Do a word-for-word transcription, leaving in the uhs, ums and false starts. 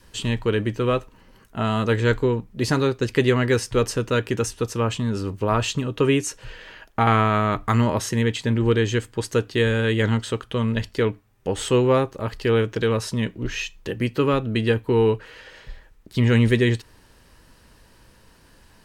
jako debitovat. A, takže jako, když se na to teďka dívám, jaká situace, tak je ta situace vážně zvláštní o to víc. A ano, asi největší ten důvod je, že v podstatě Jan Herzog to nechtěl posouvat a chtěl tedy vlastně už debitovat, byť jako tím, že oni věděli, že